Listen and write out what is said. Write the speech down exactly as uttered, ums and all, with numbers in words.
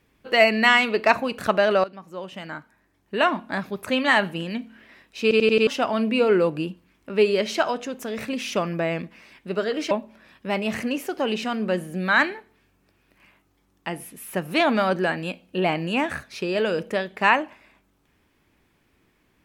את העיניים וכך הוא יתחבר לעוד מחזור שינה. לא, אנחנו צריכים להבין שיש שעון ביולוגי ויש שעות שהוא צריך לישון בהם, וברגע ש... ואני אכניס אותו לישון בזמן, אז סביר מאוד להניח שיהיה לו יותר קל